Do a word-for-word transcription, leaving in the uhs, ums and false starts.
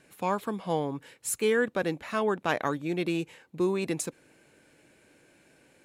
far from home, scared but empowered by our unity, buoyed and supported